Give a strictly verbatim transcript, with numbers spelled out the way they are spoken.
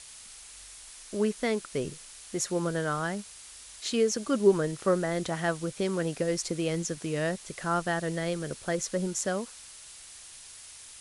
We thank thee, this woman and I. She is a good woman for a man to have with him when he goes to the ends of the earth to carve out a name and a place for himself.